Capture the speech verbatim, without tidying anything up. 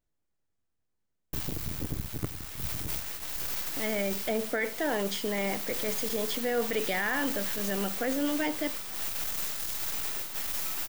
É, é importante, né? Porque se a gente vê obrigado a fazer uma coisa, não vai ter